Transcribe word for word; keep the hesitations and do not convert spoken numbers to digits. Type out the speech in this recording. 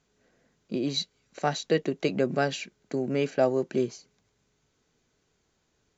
it is faster to take the bus to Mayflower Place